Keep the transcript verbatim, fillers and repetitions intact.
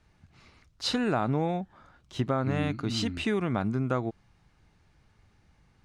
칠 나노 기반의 음, 그 씨피유를 만든다고